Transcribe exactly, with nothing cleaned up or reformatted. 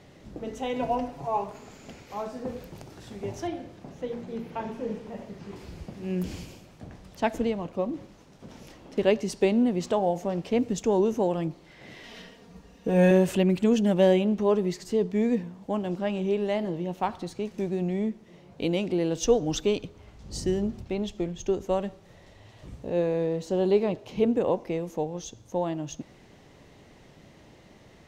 mentale rum og også psykiatri set i et fremtidens perspektiv. Mm. Tak fordi jeg måtte komme. Det er rigtig spændende. Vi står overfor en kæmpe stor udfordring. Øh, Flemming Knudsen har været inde på det. Vi skal til at bygge rundt omkring i hele landet. Vi har faktisk ikke bygget nye, en enkelt eller to måske, siden Bindesbøl stod for det. Øh, så der ligger en kæmpe opgave for os, foran os.